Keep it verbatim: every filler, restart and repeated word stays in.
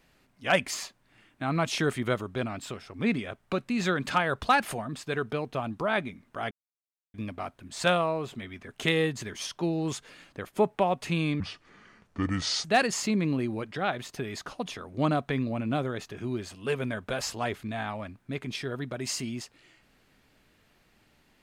Yikes. Now, I'm not sure if you've ever been on social media, but these are entire platforms that are built on bragging. Bragging about themselves, maybe their kids, their schools, their football teams. That is that is seemingly what drives today's culture, one-upping one another as to who is living their best life now and making sure everybody sees